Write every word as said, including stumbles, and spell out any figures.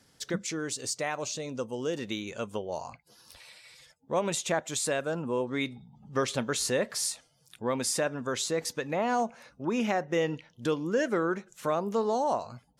scriptures establishing the validity of the law. Romans chapter seven, we'll read verse number six. Romans seven, verse six, but now we have been delivered from the law,